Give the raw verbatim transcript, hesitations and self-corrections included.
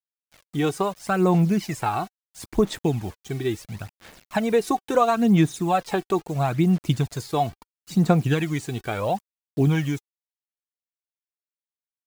이어서 살롱드 시사, 스포츠본부 준비되어 있습니다. 한 입에 쏙 들어가는 뉴스와 찰떡궁합인 디저트송 신청 기다리고 있으니까요. 오늘 뉴스